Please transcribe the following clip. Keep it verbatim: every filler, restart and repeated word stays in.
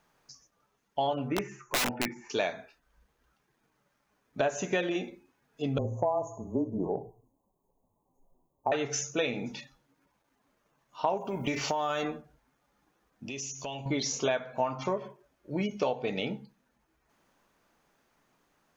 on this concrete slab. Basically, in the first video, I explained how to define this concrete slab contour with opening.